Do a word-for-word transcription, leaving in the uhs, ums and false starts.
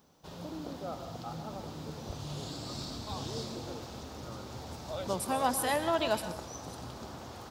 너 설마 샐러리가 사